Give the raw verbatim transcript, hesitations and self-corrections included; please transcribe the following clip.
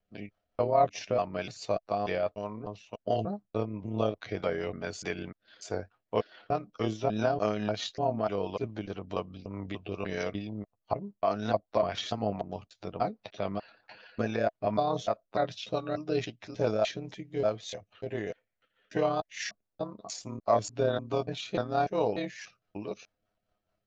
Yavaşça Melisa'dan sonra sonra bunları kayıyor meselesi. O yüzden özel önleştirme olabilir bulabildim bir durum bilmiyorum. Hatta başlamama muhtemel. Temel ameliyatlar sonra da şekilde tedaşın tügüvsi görüyor. Şu an şu an aslında aslında da şeyler olur.